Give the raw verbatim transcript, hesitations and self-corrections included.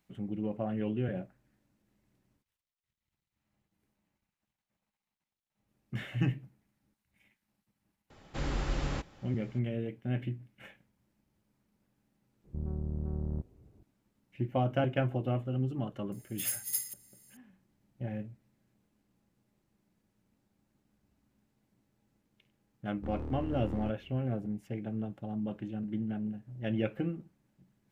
Bütün gruba falan yolluyor ya. Oğlum yakın gelecekten hep FIFA atarken fotoğraflarımızı mı atalım çocuğa? Yani yani bakmam lazım, araştırmam lazım. Instagram'dan falan bakacağım bilmem ne. Yani yakın